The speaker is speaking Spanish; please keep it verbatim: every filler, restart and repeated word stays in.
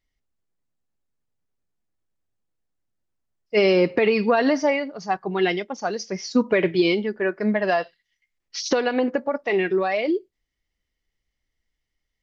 Eh, pero igual les ha ido, o sea, como el año pasado les fue súper bien, yo creo que en verdad, solamente por tenerlo a él,